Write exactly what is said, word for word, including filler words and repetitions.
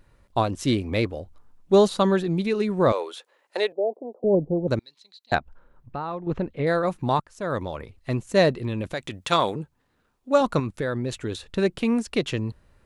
On seeing Mabel, Will Summers immediately rose, and advancing towards her with a mincing step, bowed with an air of mock ceremony, and said in an affected tone, "Welcome, fair mistress, to the king's kitchen."